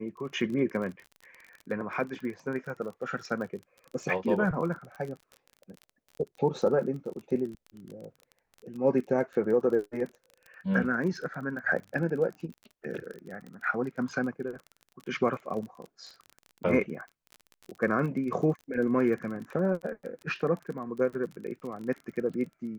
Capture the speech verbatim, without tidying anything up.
كوتش كبير كمان، لان ما حدش بيستنى فيها تلتاشر سنه كده. بس اه احكي لي بقى، طبعا. انا هقول لك على حاجه. فرصه بقى اللي انت قلت لي ال- الماضي بتاعك في الرياضه ديت، مم. انا عايز افهم منك حاجه. انا دلوقتي آه، يعني من حوالي كام سنه كده كنتش بعرف اعوم خالص حلو. نهائي يعني، وكان عندي خوف من الميه كمان. فاشتركت مع مدرب لقيته على النت كده بيدي